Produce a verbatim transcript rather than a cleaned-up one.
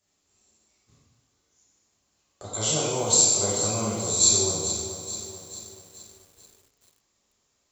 покажи новости про экономику за сегодня